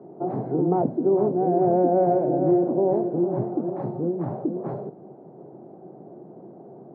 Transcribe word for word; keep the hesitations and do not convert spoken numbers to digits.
مصدومه میخوام